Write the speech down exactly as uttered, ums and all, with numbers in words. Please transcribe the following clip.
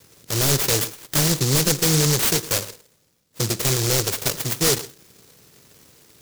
The man says, I've never been in the sitter, and becoming nervous touches wood.